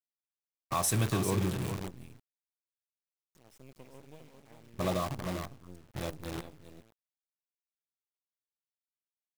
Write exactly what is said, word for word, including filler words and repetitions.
عاصمة الأردن إيه؟ عاصمة الأردن بلد عربية. يا ابن الله.